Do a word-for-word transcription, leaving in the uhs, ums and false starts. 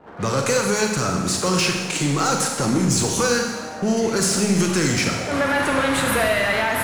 ברכבת המספר שכמעט תמיד זוכה הוא עשרים ותשע. הם באמת אומרים שזה היה